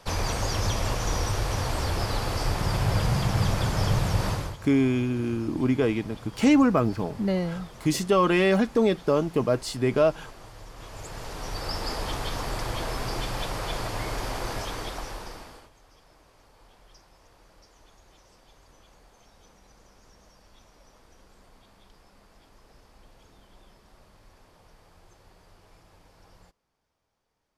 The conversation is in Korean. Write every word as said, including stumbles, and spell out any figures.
그 우리가 얘기했던 그 케이블 방송 네. 그 시절에 활동했던 그 마치 내가